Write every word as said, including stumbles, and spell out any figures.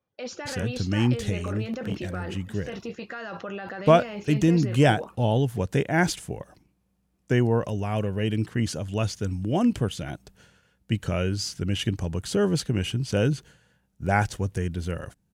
said to maintain the energy grid. But they didn't get all of what they asked for. They were allowed a rate increase of less than one percent because the Michigan Public Service Commission says that's what they deserve.